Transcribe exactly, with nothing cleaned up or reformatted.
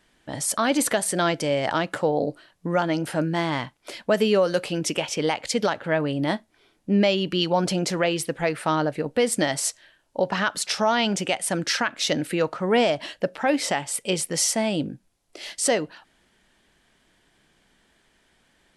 I discuss an idea I call running for mayor. Whether you're looking to get elected like Rowena, maybe wanting to raise the profile of your business, or perhaps trying to get some traction for your career, the process is the same. So,